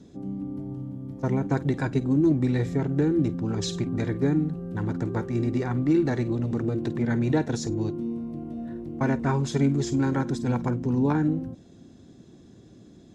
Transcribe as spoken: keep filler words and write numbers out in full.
Terletak di kaki gunung Bieleverden di Pulau Spitsbergen, nama tempat ini diambil dari gunung berbentuk piramida tersebut. Pada tahun seribu sembilan ratus delapan puluhan,